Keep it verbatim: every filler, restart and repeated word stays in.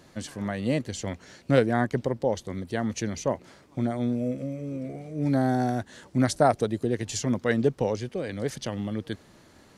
Non si fa mai niente, insomma. Noi abbiamo anche proposto, mettiamoci, non so, una, una, una statua di quelle che ci sono poi in deposito e noi facciamo manutenzione.